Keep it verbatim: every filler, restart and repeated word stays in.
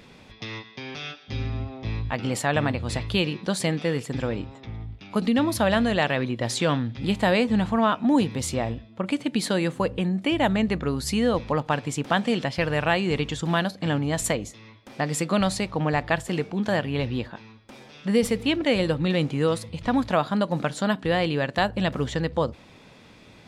Aquí les habla María José Aschieri, docente del Centro Berit. Continuamos hablando de la rehabilitación, y esta vez de una forma muy especial, porque este episodio fue enteramente producido por los participantes del taller de radio y derechos humanos en la unidad seis, la que se conoce como la cárcel de Punta de Rieles Vieja. Desde septiembre del dos mil veintidós estamos trabajando con personas privadas de libertad en la producción de pod.